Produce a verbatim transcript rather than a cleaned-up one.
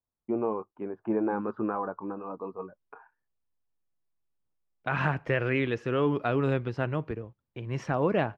y uno quienes quieren nada más una hora con una nueva consola. Ah, terrible. Seguro algunos deben pensar, no, pero en esa hora